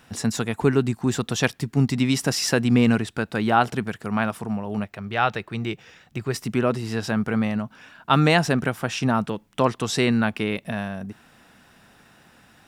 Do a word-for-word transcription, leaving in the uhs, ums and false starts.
nel senso che è quello di cui sotto certi punti di vista si sa di meno rispetto agli altri, perché ormai la Formula uno è cambiata e quindi di questi piloti si sa sempre meno. A me ha sempre affascinato, tolto Senna che eh,